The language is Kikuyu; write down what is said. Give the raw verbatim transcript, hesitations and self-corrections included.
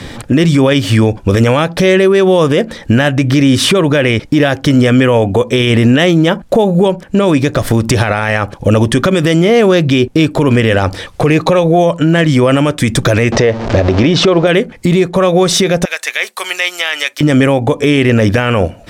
nĩ riũa ihiũ mũthenya wa kerĩ wĩ wothe na digiri cia ũrugarĩ irakinyia mĩrongo ĩrĩ na inya, koguo no wige kabuti haraya. Ona gũtuĩka mĩthenya ĩyo ĩngĩ ĩkũrũmĩrĩra kũrĩkoragwo na riũa na matu itukanĩte na digiri cia ũrugarĩ irĩkoragwo ciĩ gatagatĩ ga ikũmi na inyanya nginya mĩrongo ĩrĩ na ithano.